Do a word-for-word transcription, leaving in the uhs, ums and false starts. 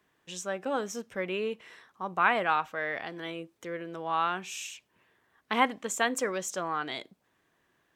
Just like, oh, this is pretty. I'll buy it off her. And then I threw it in the wash. I had the sensor was still on it.